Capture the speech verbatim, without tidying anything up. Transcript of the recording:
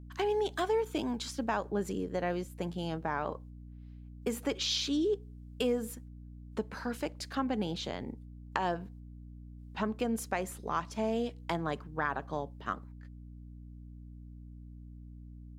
I mean, the other thing just about Lizzie that I was thinking about is that she is the perfect combination of pumpkin spice latte and like radical punk.